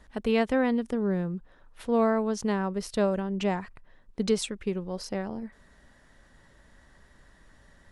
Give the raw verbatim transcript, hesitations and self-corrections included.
At the other end of the room, Flora was now bestowed on Jack, the disreputable sailor.